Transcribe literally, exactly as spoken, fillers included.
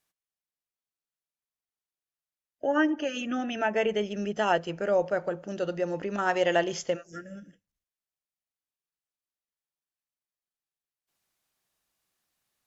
O anche i nomi magari degli invitati, però poi a quel punto dobbiamo prima avere la lista in mano.